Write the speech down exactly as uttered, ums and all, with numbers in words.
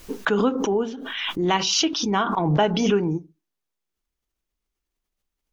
que repose la Shekhina en Babylonie.